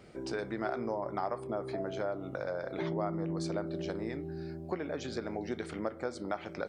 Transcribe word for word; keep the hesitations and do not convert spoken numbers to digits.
بما أنه نعرفنا في مجال الحوامل وسلامة الجنين، كل الأجهزة اللي موجودة في المركز من ناحية